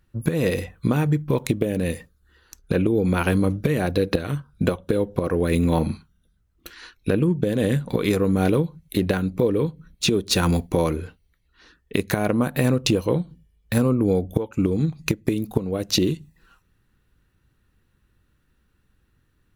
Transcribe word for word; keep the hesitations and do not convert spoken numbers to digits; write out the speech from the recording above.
Ber ma bipoki bene Lalou omake maber adada dok pe opoto wa ingom. Lalou bene oiro malo I dan polo ci ocamo pol. I kare ma en otyeko, en olwongo gwok lum ki piny kun waci